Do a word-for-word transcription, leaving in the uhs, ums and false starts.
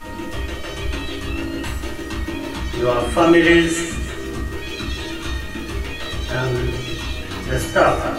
your families and the staff.